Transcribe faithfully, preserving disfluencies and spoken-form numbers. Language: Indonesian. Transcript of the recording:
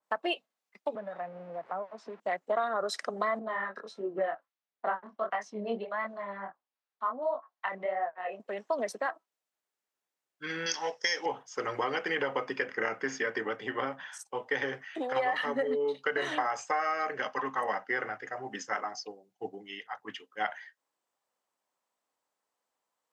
Tapi aku beneran nggak tahu sih kira-kira harus kemana, terus juga transportasinya gimana. Kamu ada info-info nggak sih, Kak? Hmm, oke. Wah, senang banget ini dapat tiket gratis ya tiba-tiba. Oke, kalau Iya. kamu ke Denpasar, nggak perlu khawatir, nanti kamu bisa langsung hubungi aku juga.